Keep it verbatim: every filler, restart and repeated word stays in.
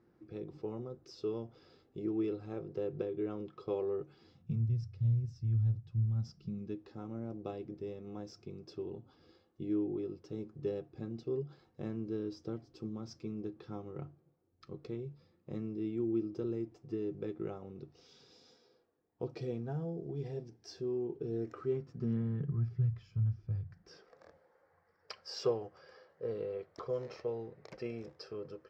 JPEG format, so you will have the background color. In this case you have to masking the camera by the masking tool. You will take the pen tool and uh, start to masking the camera, okay, and uh, you will delete the background. Okay, now we have to uh, create the reflection effect. So uh, control D to duplicate.